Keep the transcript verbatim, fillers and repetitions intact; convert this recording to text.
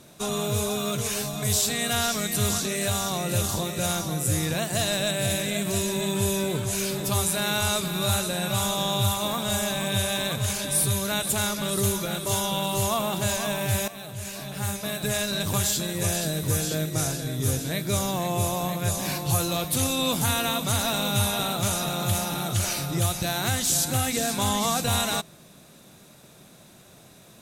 میشینم تو خیال خودم زیر ایوون، تازه اول راهه، صورتم رو به ماهه، همه دل خوشیه دل من یه نگاهه. حالا تو حرمم یاد عشقای مادرم